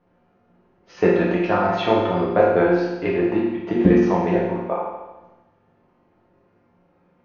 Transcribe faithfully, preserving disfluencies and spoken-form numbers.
Cette déclaration tombe bad buzz et le député fait son mea culpa.